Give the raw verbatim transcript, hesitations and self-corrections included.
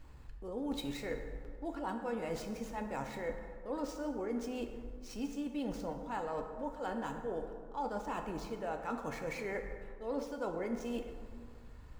俄乌局势，乌克兰官员星期三表示，俄罗斯无人机袭击并损坏了乌克兰南部奥德萨地区的港口设施。俄罗斯的无人机